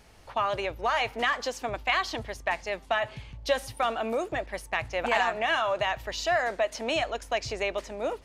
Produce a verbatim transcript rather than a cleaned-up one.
quality of life, not just from a fashion perspective, but just from a movement perspective. Yeah. I don't know that for sure, but to me it looks like she's able to move